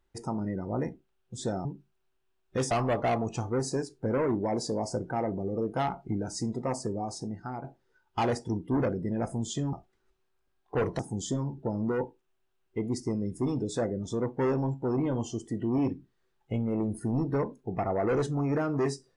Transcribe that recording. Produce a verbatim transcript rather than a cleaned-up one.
esta manera, ¿vale? O sea, está dando acá muchas veces, pero igual se va a acercar al valor de K y la asíntota se va a asemejar a la estructura que tiene la función, corta función, cuando X tiende a infinito. O sea que nosotros podemos, podríamos sustituir en el infinito, o para valores muy grandes,